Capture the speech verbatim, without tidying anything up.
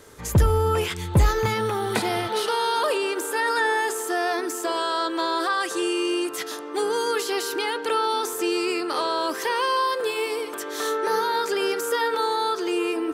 Stůj, tam nemůžeš, bojím se lesem sama jít. Můžeš mě prosím ochránit, modlím se, modlím.